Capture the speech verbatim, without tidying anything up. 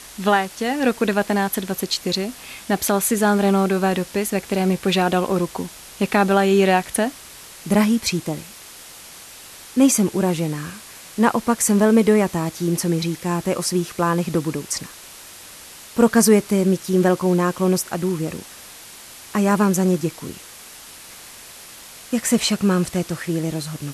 V létě roku devatenáct set dvacet čtyři napsal Suzanne Renaudové dopis, ve kterém mi požádal o ruku. Jaká byla její reakce? Drahý příteli, nejsem uražená, naopak jsem velmi dojatá tím, co mi říkáte o svých plánech do budoucna. Prokazujete mi tím velkou náklonnost a důvěru a já vám za ně děkuji. Jak se však mám v této chvíli rozhodnout?